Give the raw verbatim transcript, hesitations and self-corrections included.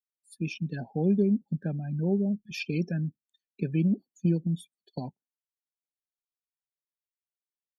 zwischen der Holding und der Mainova besteht ein Gewinnabführungsvertrag.